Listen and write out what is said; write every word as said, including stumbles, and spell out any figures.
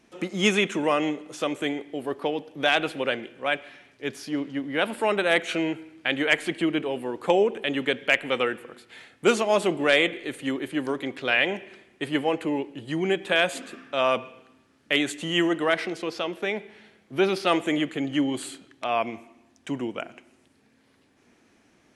be easy to run something over code. That is what I mean, right? It's you, you, you have a front-end action, and you execute it over code, and you get back whether it works. This is also great if you, if you work in Clang. If you want to unit test uh, A S T regressions or something, this is something you can use um, to do that.